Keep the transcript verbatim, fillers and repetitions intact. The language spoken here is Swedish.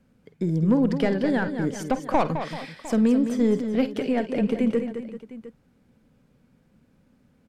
i Modgallerian i Stockholm. Så min tid räcker helt enkelt inte